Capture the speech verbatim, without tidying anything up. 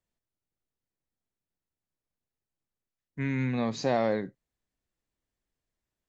Mm, no sé, a ver,